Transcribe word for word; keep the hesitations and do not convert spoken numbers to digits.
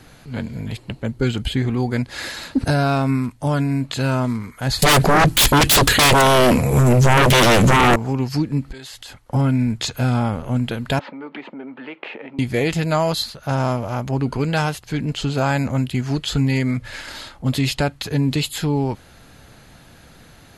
nicht eine böse Psychologin. ähm, und ähm, es wäre gut mitzukriegen, wo du, wo, wo du wütend bist und äh, und das möglichst mit dem Blick in die Welt hinaus, äh, wo du Gründe hast, wütend zu sein und die Wut zu nehmen und sie statt in dich zu